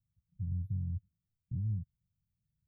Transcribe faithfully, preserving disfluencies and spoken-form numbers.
has a way of